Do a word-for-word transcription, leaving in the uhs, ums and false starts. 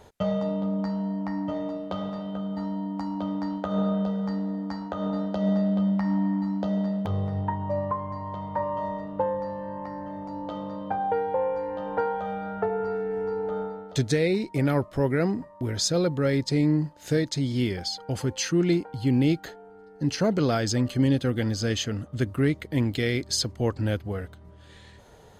Today, in our program, we're celebrating thirty years of a truly unique and tribalizing community organization, the Greek and Gay Support Network.